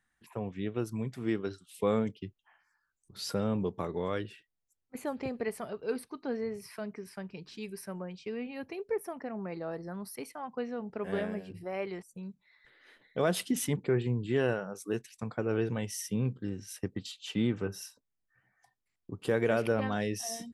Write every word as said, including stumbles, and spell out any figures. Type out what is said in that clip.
estão vivas, muito vivas, o funk, o samba, o pagode. Mas você não tem impressão? Eu, eu escuto às vezes funk, funk antigo, samba antigo, e eu tenho a impressão que eram melhores. Eu não sei se é uma coisa, um problema de É, velho, assim. eu acho que sim, porque hoje em dia as letras estão cada vez mais simples, repetitivas, o que Acho que agrada tem a, mais.